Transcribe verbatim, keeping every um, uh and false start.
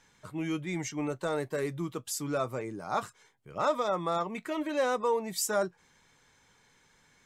אנחנו יודעים שהוא נתן את העדות הפסולה ואילך, ורבא אמר מכאן ולהבא הוא נפסל.